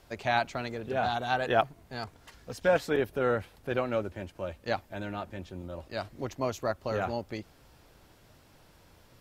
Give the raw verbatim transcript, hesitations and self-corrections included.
the cat, trying to get it to yeah. bat at it. Yeah. Yeah. Especially if they're they don't know the pinch play. Yeah. And they're not pinching in the middle. Yeah, which most rec players yeah. won't be.